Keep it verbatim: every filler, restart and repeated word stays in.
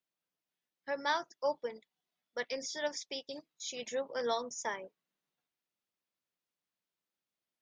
Her mouth opened, but instead of speaking she drew a long sigh.